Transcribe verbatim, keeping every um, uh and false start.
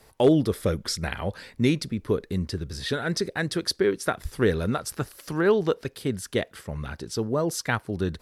older folks now need to be put into the position and to and to experience that thrill. And that's the thrill that the kids get from that. It's a well-scaffolded